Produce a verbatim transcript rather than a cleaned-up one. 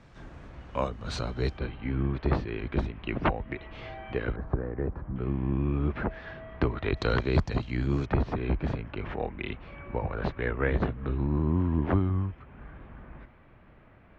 Almost a better you to say thinking for me. Never let it move. Don't it a better you to say thinking for me. Wanna spirit move.